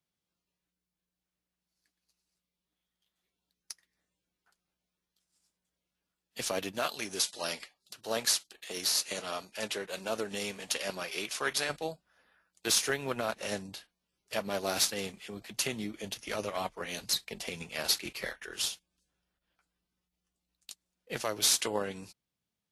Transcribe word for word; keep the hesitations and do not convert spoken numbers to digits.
If I did not leave this blank, the blank space, and um, entered another name into M I eight, for example, the string would not end at my last name. It would continue into the other operands containing ASCII characters. If I was storing